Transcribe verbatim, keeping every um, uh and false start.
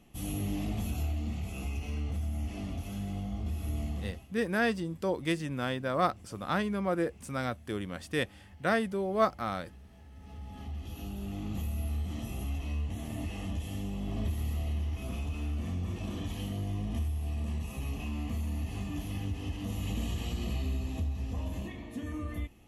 えで内陣と下陣の間はその相の間でつながっておりまして、雷道はあ